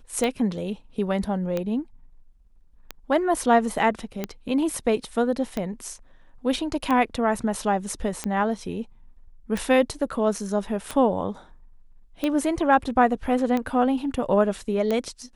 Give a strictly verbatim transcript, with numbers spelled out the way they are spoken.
Secondly, he went on reading, when Maslova's advocate, in his speech for the defence, wishing to characterize Maslova's personality, referred to the causes of her fall, he was interrupted by the president calling him to order for the alleged